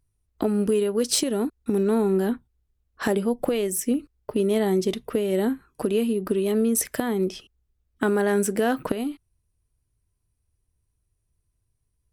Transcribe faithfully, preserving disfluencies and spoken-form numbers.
Omu bwire bw'ekiro munonga hariho okwezi kwine erangi erikwera kuri ahaiguru y'amaizi kandi amaranzi gaakwe